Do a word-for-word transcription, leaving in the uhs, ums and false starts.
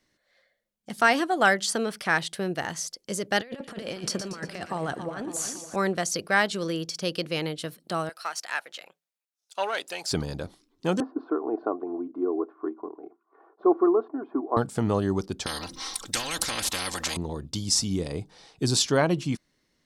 If I have a large sum of cash to invest, is it better to put it into the market all at once or invest it gradually to take advantage of dollar cost averaging? All right, thanks, Amanda. Now, this is certainly something we deal with frequently. So for listeners who aren't familiar with the term, dollar cost averaging, or D C A, is a strategy